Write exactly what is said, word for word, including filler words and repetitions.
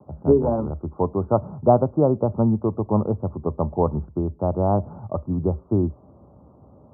fotós, fotósa. De hát a kiállítás megnyitótokon összefutottam Kornis Péterrel, aki ugye szép